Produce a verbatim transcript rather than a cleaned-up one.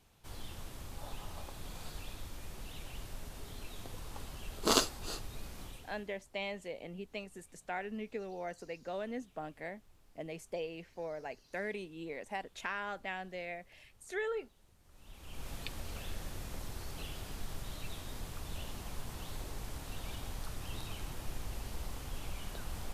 Understands it and he thinks it's the start of nuclear war, so they go in this bunker and they stay for like thirty years, had a child down there. It's really